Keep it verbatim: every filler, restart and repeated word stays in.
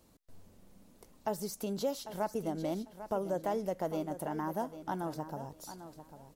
Es distingeix ràpidament pel detall de cadena trenada en els acabats.